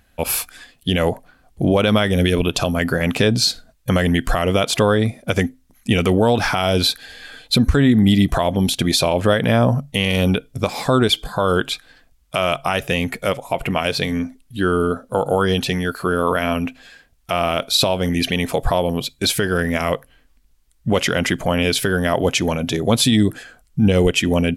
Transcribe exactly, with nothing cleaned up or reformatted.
of, you know, what am I going to be able to tell my grandkids? Am I going to be proud of that story? I think, you know, the world has some pretty meaty problems to be solved right now. And the hardest part, uh, I think, of optimizing your or orienting your career around uh, solving these meaningful problems is figuring out what your entry point is, figuring out what you want to do. Once you know what you want to